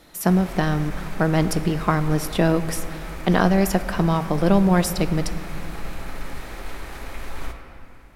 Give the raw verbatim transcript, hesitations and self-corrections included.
Some of them were meant to be harmless jokes, and others have come off a little more stigmatized.